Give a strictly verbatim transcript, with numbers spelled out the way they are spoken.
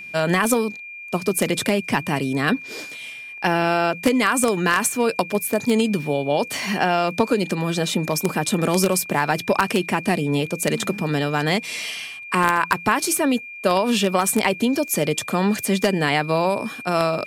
Názov tohto cé déčka je Katarína. Uh, ten názov má svoj opodstatnený dôvod. Uh, pokojne to môže našim poslucháčom rozrozprávať, po akej Kataríne je to cé déčko pomenované. A, a páči sa mi to, že vlastne aj týmto cé déčkom chceš dať najavo, uh,